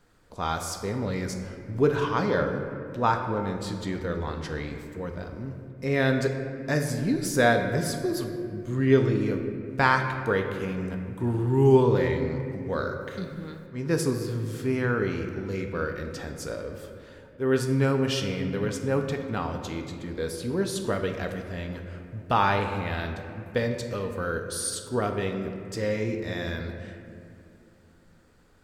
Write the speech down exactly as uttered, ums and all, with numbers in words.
class families would hire Black women to do their laundry for them. And as you said, this was really backbreaking, grueling work. Mm-hmm. I mean, this was very labor intensive. There was no machine, there was no technology to do this. You were scrubbing everything by hand, bent over, scrubbing day in,